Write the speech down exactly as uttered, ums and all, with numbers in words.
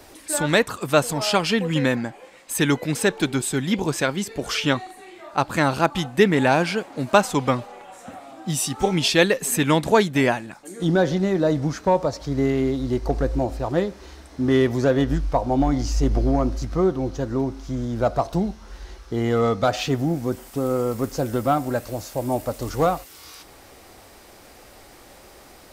Son maître va s'en charger lui-même. C'est le concept de ce libre service pour chiens. Après un rapide démêlage, on passe au bain. Ici, pour Michel, c'est l'endroit idéal. Imaginez, là, il ne bouge pas parce qu'il est, il est complètement enfermé. Mais vous avez vu que par moment, il s'ébroue un petit peu, donc il y a de l'eau qui va partout. Et euh, bah, chez vous, votre, euh, votre salle de bain, vous la transformez en pataugeoire.